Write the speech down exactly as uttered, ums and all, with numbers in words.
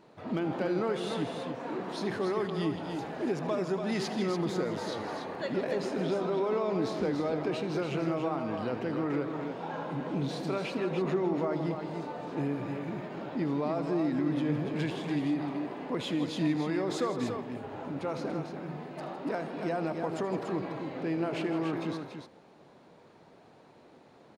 mentalności, psychologii jest bardzo bliski memu sercu. Ja jestem zadowolony z tego, ale też i zażenowany, dlatego że strasznie dużo uwagi i władzy, i ludzie życzliwi poświęcili mojej osobie. Tymczasem ja, ja na początku tej naszej uroczystości